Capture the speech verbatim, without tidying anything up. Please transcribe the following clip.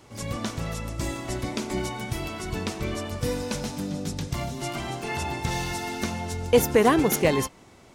Esperamos que al